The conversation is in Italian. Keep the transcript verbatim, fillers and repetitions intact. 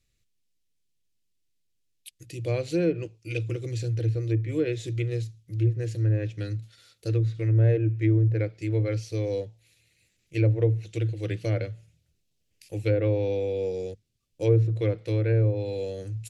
Di base, no- le- quello che mi sta interessando di più è il business, business management, dato che secondo me è il più interattivo verso il lavoro futuro che vorrei fare, ovvero o assicuratore o